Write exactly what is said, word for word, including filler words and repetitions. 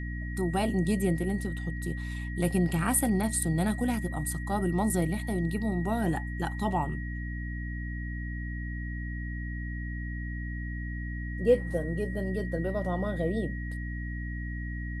وباقي الانجيديانت اللي انت بتحطيه. لكن كعسل نفسه ان انا اكلها هتبقى مسكره بالمنظر اللي احنا بنجيبه من بره، لا لا طبعا. جدا جدا جدا بيبقى طعمها غريب.